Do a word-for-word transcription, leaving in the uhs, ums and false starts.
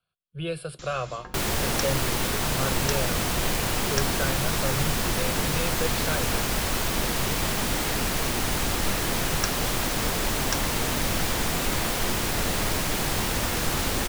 Vi estas prava, respondis Maziero, kiu ŝajnas al mi ne verŝajna.